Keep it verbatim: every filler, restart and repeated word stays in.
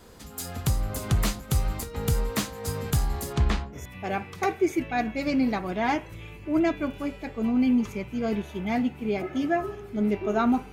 Para participar deben elaborar una propuesta con una iniciativa original y creativa donde podamos